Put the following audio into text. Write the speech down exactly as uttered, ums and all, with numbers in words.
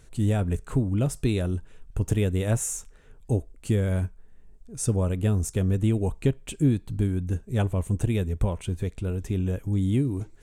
och jävligt coola spel på tre D S, och eh, så var det ganska mediokert utbud, i alla fall från tredjepartsutvecklare till Wii U.